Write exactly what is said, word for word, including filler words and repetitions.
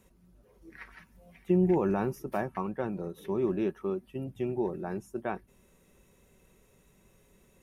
经过兰斯白房站的所有列车均经过兰斯站。